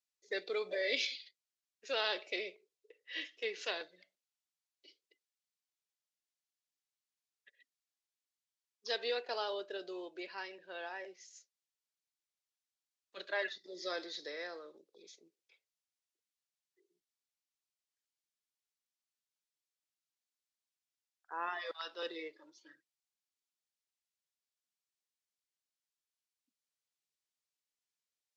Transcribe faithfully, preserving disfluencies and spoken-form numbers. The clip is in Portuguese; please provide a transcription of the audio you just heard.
ser pro bem. Sei lá, quem, quem sabe? Já viu aquela outra do Behind Her Eyes? Por trás dos olhos dela, uma coisa assim. Ah, eu adorei aquela série.